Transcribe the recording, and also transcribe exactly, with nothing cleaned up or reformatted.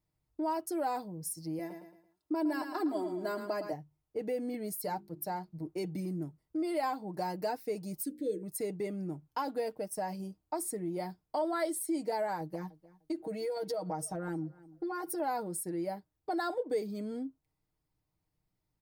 Nwa atụrụ ahụ sịrị ya, mana anọ m na mgbada ebe mmiri si apụta bụ ebe ị nọ. Mmiri ahụ ga-agafe gị tupu o rute ebe m nọ. Agụ ekwetaghị. Ọ sịrị ya, ọnwa isii gara aga, ị kwuru ihe ọjọọ gbasara m. Nwa atụrụ ahụ sịrị ya, mana amụbeghị m